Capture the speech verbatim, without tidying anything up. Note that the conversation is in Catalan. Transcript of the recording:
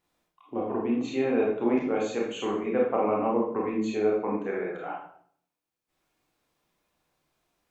La província de Tui va ser absorbida per la nova província de Pontevedra.